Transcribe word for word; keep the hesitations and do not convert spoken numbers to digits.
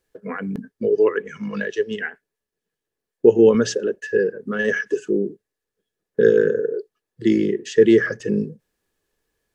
عن موضوع يهمنا جميعا، وهو مسألة ما يحدث لشريحة